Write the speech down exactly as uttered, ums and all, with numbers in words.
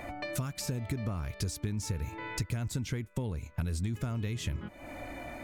Fox said goodbye to Spin City to concentrate fully on his new foundation,